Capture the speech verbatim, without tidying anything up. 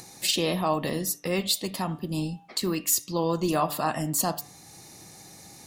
Shareholders urged the company to explore the offer and subsequently